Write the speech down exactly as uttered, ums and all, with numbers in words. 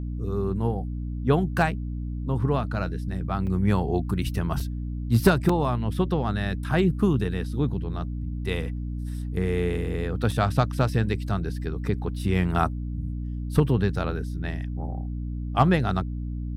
のよんかいのフロアからですね、番組をお送りしてます。実は今日はあの外はね、台風でね、すごいことになっていて、えー、私は浅草線で来たんですけど、結構遅延があって、外出たらですね、もう雨がな